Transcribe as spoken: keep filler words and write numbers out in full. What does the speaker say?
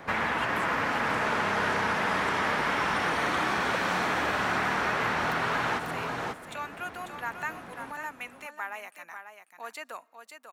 ᱪᱚᱱᱫᱨᱚᱫᱚᱱ ᱨᱟᱛᱟᱝ ᱵᱩᱨᱩᱢᱟᱞᱟ ᱢᱮᱱᱛᱮ ᱵᱟᱲᱟᱭ ᱟᱠᱟᱱᱟ ᱚᱡᱮ ᱫᱚ ᱚᱡᱮ ᱫᱚ